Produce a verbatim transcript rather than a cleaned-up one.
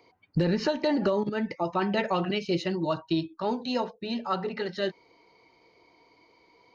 The resultant government-funded organization was the County of Peel Agricultural